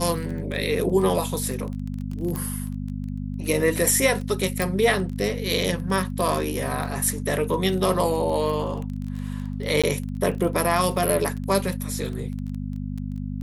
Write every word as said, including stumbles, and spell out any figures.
eh, uno bajo cero. Uf. Y en el desierto, que es cambiante, es más todavía. Así te recomiendo lo, eh, estar preparado para las cuatro estaciones.